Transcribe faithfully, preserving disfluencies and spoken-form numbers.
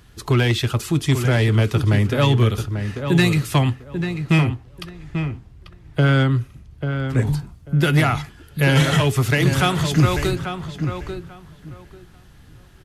Het college gaat voedselvrijen met de gemeente Elburg. Dan denk ik van... Dan denk ik van... Hmm, um, um, d- ja, uh, over vreemd gaan gesproken.